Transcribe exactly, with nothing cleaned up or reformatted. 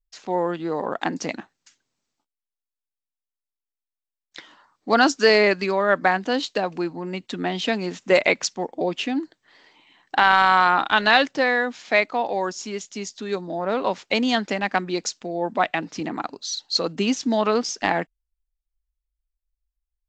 for your antenna. One of the, the other advantage that we will need to mention is the export option. Uh, an Altair, FECO, or C S T Studio model of any antenna can be exported by Antenna Mouse. So these models are